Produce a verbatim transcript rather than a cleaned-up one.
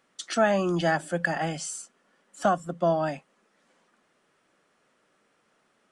Strange Africa is, thought the boy.